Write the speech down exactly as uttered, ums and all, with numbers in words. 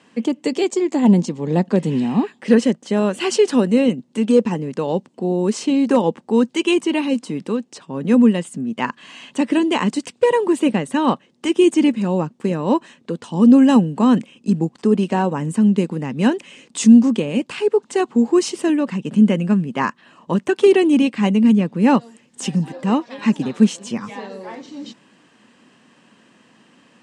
이렇게 뜨개질도 하는지 몰랐거든요. 그러셨죠. 사실 저는 뜨개 바늘도 없고 실도 없고 뜨개질을 할 줄도 전혀 몰랐습니다. 자, 그런데 아주 특별한 곳에 가서 뜨개질을 배워왔고요. 또 더 놀라운 건 이 목도리가 완성되고 나면 중국의 탈북자 보호시설로 가게 된다는 겁니다. 어떻게 이런 일이 가능하냐고요? 지금부터 확인해 보시죠.